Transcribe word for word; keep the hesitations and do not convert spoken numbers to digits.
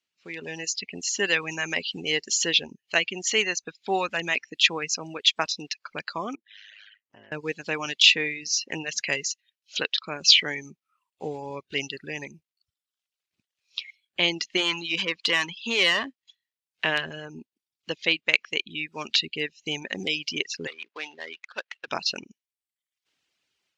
for your learners to consider when they're making their decision. They can see this before they make the choice on which button to click on, uh, whether they want to choose, in this case, flipped classroom or blended learning. And then you have down here um, the feedback that you want to give them immediately when they click the button.